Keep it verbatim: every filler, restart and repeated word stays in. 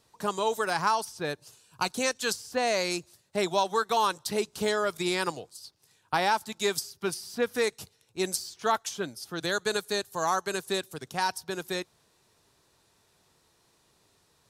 come over to house sit, I can't just say, hey, while we're gone, take care of the animals. I have to give specific instructions for their benefit, for our benefit, for the cat's benefit.